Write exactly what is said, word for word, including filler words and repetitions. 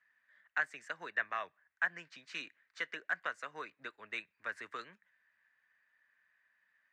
An sinh xã hội đảm bảo, an ninh chính trị, trật tự an toàn xã hội được ổn định và giữ vững.